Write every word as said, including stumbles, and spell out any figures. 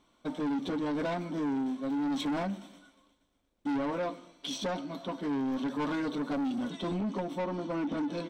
de Victoria Grande de la Liga Nacional, y ahora quizás nos toque recorrer otro camino. Estoy muy conforme con el plantel